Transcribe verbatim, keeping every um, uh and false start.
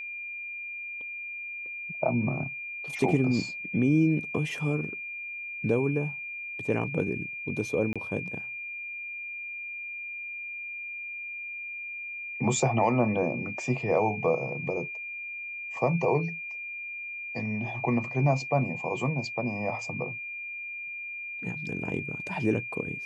يا عم تفتكر م- فوكس. مين اشهر دولة بتلعب بدل؟ وده سؤال مخادع. بص احنا قلنا ان المكسيك هي اول ب- بلد، فانت قلت ان احنا كنا فاكرينها اسبانيا، فاظن اسبانيا هي احسن بلد. يا ابن اللعيبة، تحليلك كويس.